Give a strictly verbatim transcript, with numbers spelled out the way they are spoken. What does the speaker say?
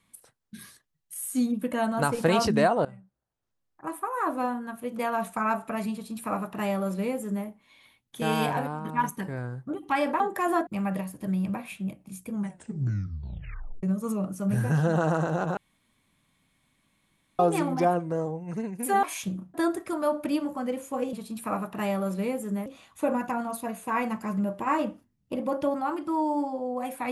Sim, porque ela não Na aceitava frente muito. dela? Ela falava na frente dela, falava pra gente, a gente falava pra ela às vezes, né? Que a minha madrasta, Caraca. meu pai é ba- um casal, minha madrasta também é baixinha, eles têm um metro, eu não tô zoando, são bem baixinhos. E mesmo, Sozinho mas já não. são baixinho. Tanto que o meu primo, quando ele foi, a gente falava pra ela às vezes, né? Foi matar o nosso Wi-Fi na casa do meu pai, ele botou o nome do Wi-Fi